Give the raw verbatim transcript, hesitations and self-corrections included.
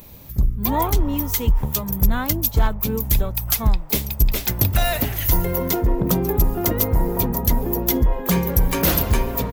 More music from nine jagroove dot com. Hey.